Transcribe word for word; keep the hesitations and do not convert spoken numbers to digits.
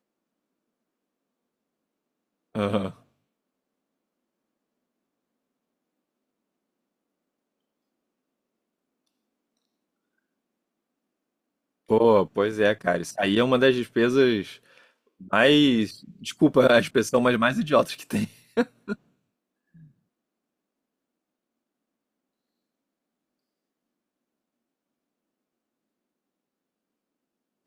Aham. Pô, pois é, cara. Isso aí é uma das despesas mais. Desculpa a expressão, mas mais idiotas que tem.